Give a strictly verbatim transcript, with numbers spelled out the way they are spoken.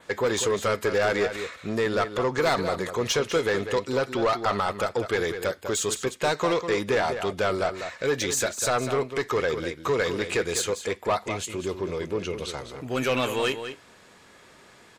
E quali sono state le aree nel programma del concerto evento La tua amata operetta? Questo spettacolo è ideato dal regista Sandro Pecorelli Corelli, che adesso è qua in studio con noi. Buongiorno Sandro. Buongiorno a voi.